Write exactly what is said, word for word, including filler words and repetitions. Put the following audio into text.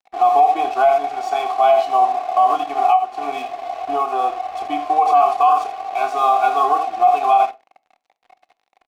Uh, both being drafted into the same class, you know, uh, really given an opportunity, you know, to, to be four-time starters as a, as a rookie. And I think a lot of